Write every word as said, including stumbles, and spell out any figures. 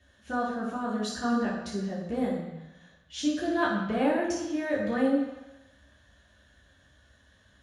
felt her father's conduct to have been. She could not bear to hear it blamed